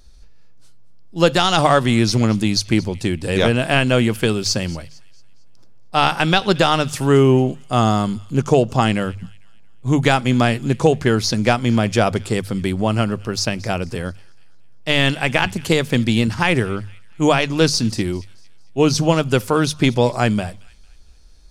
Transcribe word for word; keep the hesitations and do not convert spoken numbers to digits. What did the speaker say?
LaDonna Harvey is one of these people too, Dave, yeah. and I know you'll feel the same way. Uh, I met LaDonna through um, Nicole Piner, who got me my, Nicole Pearson got me my job at K F M B, one hundred percent got it there. And I got to K F M B, and Hyder, who I'd listened to, was one of the first people I met.